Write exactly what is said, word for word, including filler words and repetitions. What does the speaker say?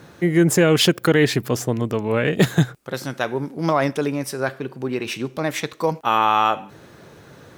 Inteligencia už všetko rieši poslednú dobu, hej? Presne tak. Umelá inteligencia za chvíľku bude riešiť úplne všetko a